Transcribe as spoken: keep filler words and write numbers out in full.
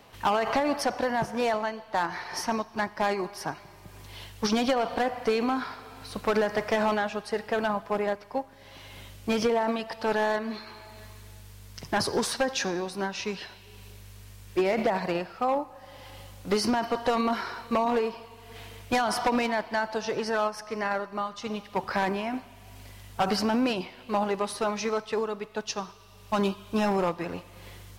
Ale kajúca pre nás nie je len tá samotná kajúca. Už nedele predtým sú podľa takého nášho cirkevného poriadku nedeľami, ktoré nás usvedčujú z našich bied a hriechov, by sme potom mohli nielen spomínať na to, že izraelský národ mal činiť pokánie, aby sme my mohli vo svojom živote urobiť to, čo oni neurobili.